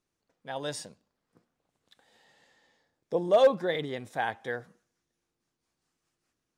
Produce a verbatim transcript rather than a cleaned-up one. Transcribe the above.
Now listen, the low gradient factor